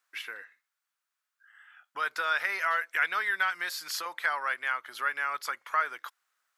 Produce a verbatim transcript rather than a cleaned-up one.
Sure. But, uh, hey, are, I know you're not missing SoCal right now, because right now it's, like, probably the